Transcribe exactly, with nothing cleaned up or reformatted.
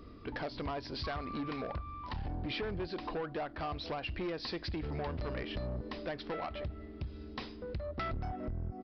to customize the sound even more. Be sure and visit korg dot com slash P S sixty for more information. Thanks for watching.